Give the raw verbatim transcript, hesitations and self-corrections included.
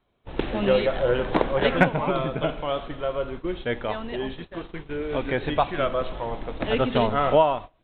On est... euh, regardez sur un truc là-bas de gauche. D'accord. Et, et jusqu'au truc de. Ok, c'est parti. Là-bas, je crois. Attention. trois.